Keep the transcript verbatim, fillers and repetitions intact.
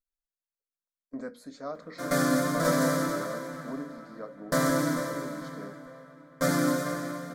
In der psychiatrischen Klinik wurde die Diagnose gestellt.